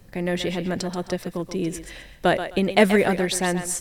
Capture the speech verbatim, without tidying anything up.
I know she had mental health difficulties, but in every other sense,